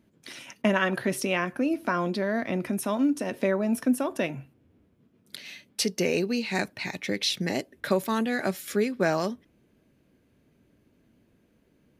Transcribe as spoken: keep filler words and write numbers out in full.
And I'm Christy Ackley, founder and consultant at Fairwinds Consulting. Today we have Patrick Schmidt, co-founder of FreeWill.